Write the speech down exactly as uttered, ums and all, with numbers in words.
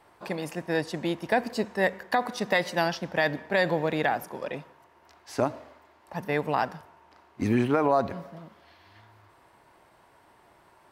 Kako mislite da će biti? Kako ćete, kako će teći današnji pregovori i razgovori? Sa? Pa dveju vlada. Između dve vlade.